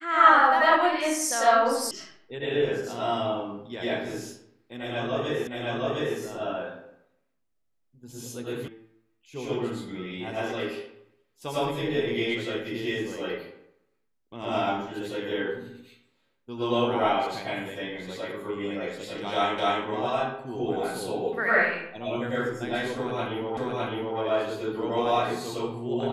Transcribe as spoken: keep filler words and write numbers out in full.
Wow, that one is so sweet. It is. Um, yeah, because and, and I love it. And I love it. It's uh, this is like a children's movie. It has like something to engage like the kids, like um, just like their the low brows kind of thing. It's just like for me, like just like a giant, giant robot, cool and soul. Right. I don't care if it's a nice robot, you robot, you robot. Just the robot is so cool.